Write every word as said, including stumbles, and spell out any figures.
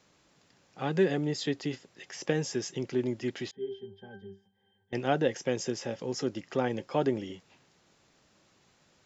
Other administrative expenses, including depreciation charges and other expenses, have also declined accordingly.